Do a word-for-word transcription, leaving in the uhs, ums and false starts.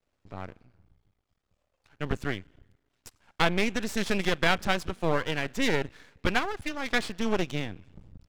about it. Number three, I made the decision to get baptized before, and I did, but now I feel like I should do it again.